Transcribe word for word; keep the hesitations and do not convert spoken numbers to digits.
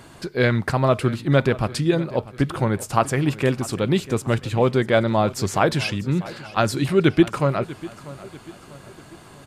ähm, kann man natürlich immer debattieren, ob Bitcoin jetzt tatsächlich Geld ist oder nicht. Das möchte ich heute gerne mal zur Seite schieben. Also ich würde Bitcoin als